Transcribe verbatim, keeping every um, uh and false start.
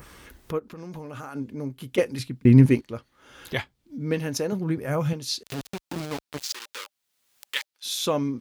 på, på nogle punkter har han nogle gigantiske blindevinkler. Ja. Men hans andet problem er jo hans som